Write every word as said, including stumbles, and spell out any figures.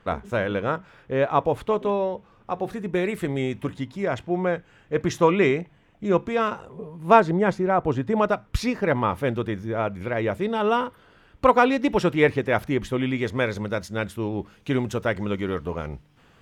θα έλεγα, ε, από, αυτό το, από αυτή την περίφημη τουρκική, ας πούμε, επιστολή, η οποία βάζει μια σειρά αποζητήματα. Ψύχραιμα φαίνεται ότι αντιδράει η Αθήνα, αλλά προκαλεί εντύπωση ότι έρχεται αυτή η επιστολή λίγες μέρες μετά τη συνάντηση του κ. Μητσοτάκη με τον κ. Ερντογάν.